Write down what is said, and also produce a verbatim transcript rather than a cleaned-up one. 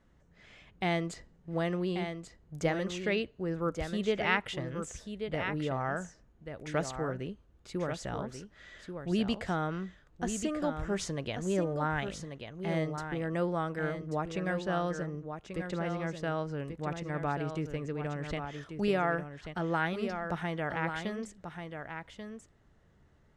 And when we and demonstrate when we with repeated actions with repeated that actions we are that we trustworthy, are to, trustworthy ourselves, to ourselves, we become a we single become person again. We align. Person again. We and align. we are no longer and watching no ourselves longer and watching victimizing ourselves and, and watching our bodies do things that we don't understand. We are aligned we are behind our aligned actions. Behind our actions.